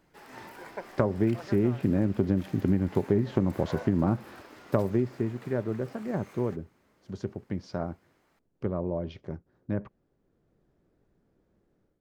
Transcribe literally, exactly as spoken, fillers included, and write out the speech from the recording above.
talvez seja, né, não estou dizendo que também não estou, isso eu não posso afirmar, talvez seja o criador dessa guerra toda, se você for pensar pela lógica, né?